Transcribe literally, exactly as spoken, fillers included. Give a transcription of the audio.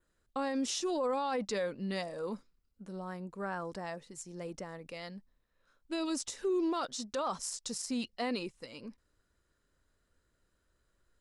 I'm sure I don't know, the lion growled out as he lay down again. There was too much dust to see anything.